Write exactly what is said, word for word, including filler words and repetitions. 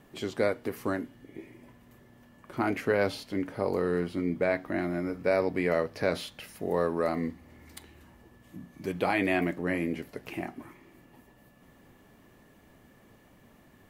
Just got different contrast and colors and background, and that'll be our test for um, the dynamic range of the camera.